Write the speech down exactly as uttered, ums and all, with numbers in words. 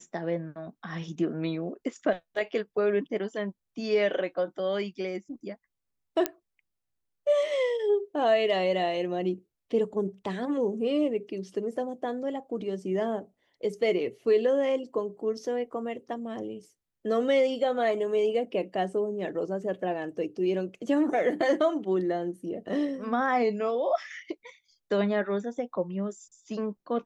esta vez no. Ay, Dios mío, es para que el pueblo entero se entierre con toda iglesia. A ver, a ver, a ver, Mari. Pero contá, mujer, que usted me está matando de la curiosidad. Espere, ¿fue lo del concurso de comer tamales? No me diga, mae, no me diga que acaso doña Rosa se atragantó y tuvieron que llamar a la ambulancia. Mae, no. Doña Rosa se comió cinco